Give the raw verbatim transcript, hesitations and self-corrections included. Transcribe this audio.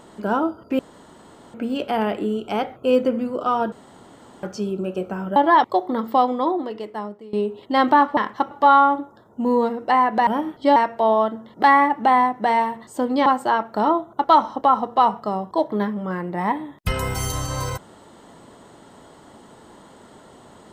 B R E S A W R G mấy cái tàu đó là cúc nằm phong nó mấy cái tàu thì nam ba phạ hấp bong mùa ba ba Japan ba ba ba sống nhà WhatsApp có hấp bò hấp bò hấp bò có cúc nàng màn ra